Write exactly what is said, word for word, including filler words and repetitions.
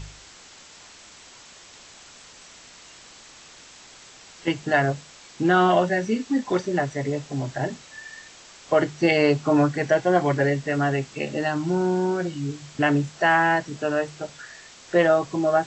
Sí, claro. No, o sea, sí es muy cursi la serie como tal, porque como que trata de abordar el tema de que el amor y la amistad y todo esto, pero como va